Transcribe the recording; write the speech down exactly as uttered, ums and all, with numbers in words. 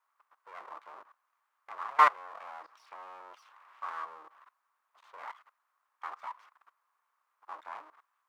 Yeah, okay. And all you gotta do is change from here. That's it. Okay?